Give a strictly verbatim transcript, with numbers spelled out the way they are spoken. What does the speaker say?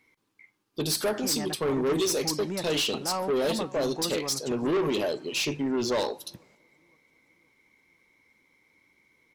The discrepancy between readers' expectations created by the text and the real behavior should be resolved.